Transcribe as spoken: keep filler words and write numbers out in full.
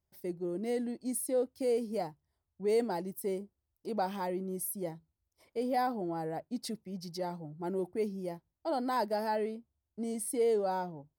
fegoro n'elu isi oke ehi a wee malite ịgbagharị n'isi ya. Ehi ahụ nwara ịchụpụ ijiji ahụ mana o kweghị ya. Ọ nọ na-agagharị n'isi ewu ahụ